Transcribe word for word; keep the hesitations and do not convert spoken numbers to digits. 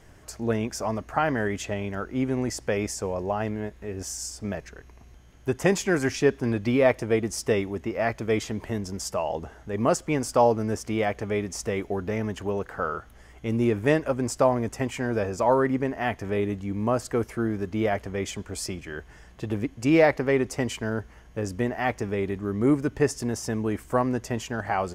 links on the primary chain are evenly spaced so alignment is symmetric. The tensioners are shipped in the deactivated state with the activation pins installed. They must be installed in this deactivated state or damage will occur. In the event of installing a tensioner that has already been activated, you must go through the deactivation procedure. To de deactivate a tensioner that has been activated, remove the piston assembly from the tensioner housing.